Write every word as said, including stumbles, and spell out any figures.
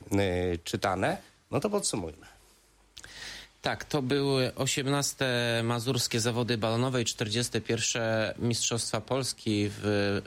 y, czytane. No to podsumujmy. Tak, to były osiemnaste mazurskie zawody balonowe i czterdzieste pierwsze Mistrzostwa Polski w